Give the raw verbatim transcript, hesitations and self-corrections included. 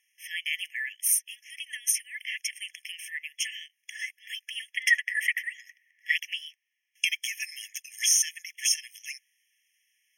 find anywhere else, including those who aren't actively looking for a new job, but might be open to the perfect role, like me. In a given month, over seventy percent of LinkedIn